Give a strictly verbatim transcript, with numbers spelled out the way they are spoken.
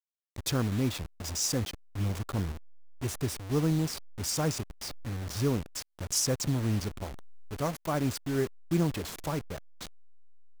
Determination is essential in overcoming. It's this willingness, decisiveness, and resilience that sets Marines apart. With our fighting spirit, we don't just fight battles,